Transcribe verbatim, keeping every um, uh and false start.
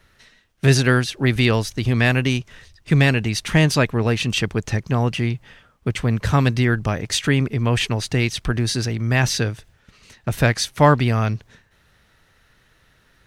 Visitors reveals the humanity humanity's trance-like relationship with technology, which when commandeered by extreme emotional states produces a massive effects far beyond